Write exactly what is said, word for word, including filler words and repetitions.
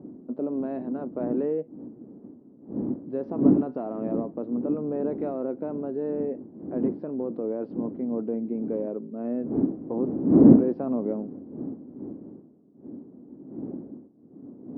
मतलब मैं है ना पहले जैसा बनना चाह रहा हूँ यार वापस। मतलब मेरा क्या हो रखा है, मुझे एडिक्शन बहुत हो गया यार स्मोकिंग और ड्रिंकिंग का यार। मैं बहुत परेशान हो गया हूँ।